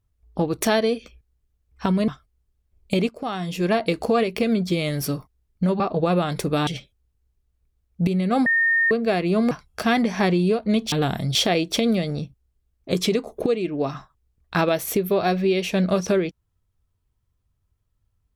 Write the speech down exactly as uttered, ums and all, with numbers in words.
obutare hamwe erikwanjura ekworeka emigyenzo n'oba obw'abantu baje biine n'omuhanda gw'egaari y'omulka kandi hariyo n'ekishaayi ky'enyonyi ekiri kukurirwa aba Civil Aviation Authority